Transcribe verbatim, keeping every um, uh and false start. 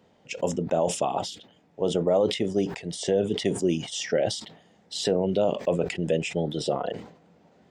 of the Belfast was a relatively conservatively stressed cylinder of a conventional design.